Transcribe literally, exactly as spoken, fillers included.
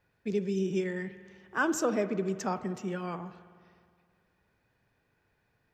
Happy to be here. I'm so happy to be talking to y'all.